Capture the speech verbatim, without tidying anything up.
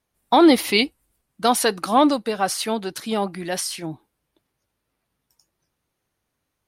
En effet, dans cette grande opération de triangulation